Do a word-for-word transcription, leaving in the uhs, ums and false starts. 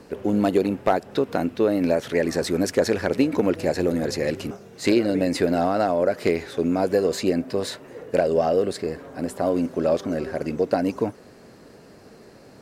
Un mayor impacto tanto en las realizaciones que hace el jardín como el que hace la Universidad del Quindío. Sí, nos mencionaban ahora que son más de doscientos graduados los que han estado vinculados con el Jardín Botánico.